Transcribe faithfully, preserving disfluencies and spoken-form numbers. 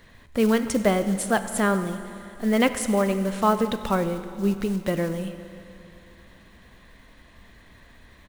They went to bed and slept soundly, and the next morning the father departed, weeping bitterly.